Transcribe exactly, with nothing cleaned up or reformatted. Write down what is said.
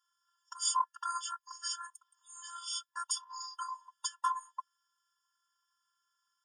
The subdesignation uses its logo to prove